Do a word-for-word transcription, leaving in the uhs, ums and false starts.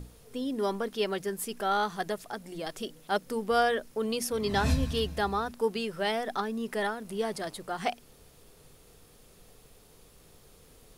तीन नवंबर की इमरजेंसी का हदफ अदलिया थी। अक्टूबर उन्नीस सौ निन्यानवे के इकदामात को भी गैर आईनी करार दिया जा चुका है।